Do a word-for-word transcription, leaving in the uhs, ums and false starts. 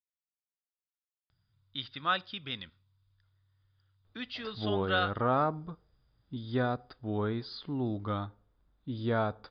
İhtimal ki benim. Üç yıl sonra... Твой раб, я твой слуга. Я